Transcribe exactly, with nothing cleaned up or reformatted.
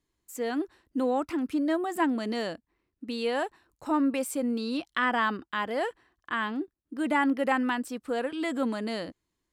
जों न'आव थांफिननो मोजां मोनो। बेयो खम बेसेननि आराम आरो आं गोदान गोदान मानसिफोर लोगो मोनो।